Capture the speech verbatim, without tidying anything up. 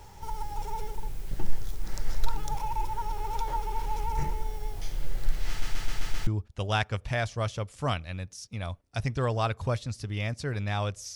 The lack of pass rush up front, and it's, you know, I think there are a lot of questions to be answered, and now it's